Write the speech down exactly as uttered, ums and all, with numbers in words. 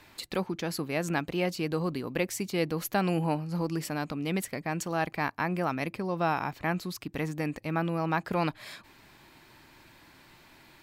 trochu času viac na prijatie dohody o Brexite, dostanú ho. Zhodli sa na tom nemecká kancelárka Angela Merkelová a francúzsky prezident Emmanuel Macron.